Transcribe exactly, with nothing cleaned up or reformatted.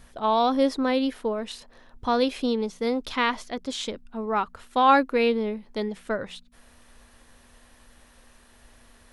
all his mighty force, Polyphemus then cast at the ship a rock far greater than the first.